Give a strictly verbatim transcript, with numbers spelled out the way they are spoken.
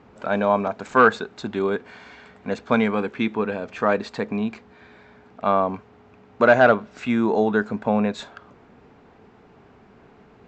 I know I'm not the first to do it, and there's plenty of other people that have tried this technique. Um, but I had a few older components